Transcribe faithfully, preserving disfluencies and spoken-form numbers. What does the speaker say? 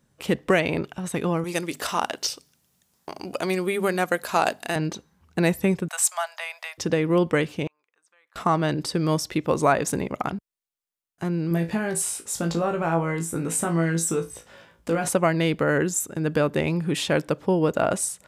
kid brain, I was like, oh, are we going to be caught? I mean, we were never caught. And and I think that this mundane day-to-day rule breaking is very common to most people's lives in Iran. And my parents spent a lot of hours in the summers with the rest of our neighbors in the building who shared the pool with us.